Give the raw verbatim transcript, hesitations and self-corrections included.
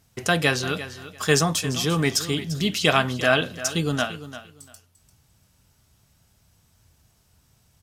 L'état gazeux présente une géométrie bipyramidale trigonale.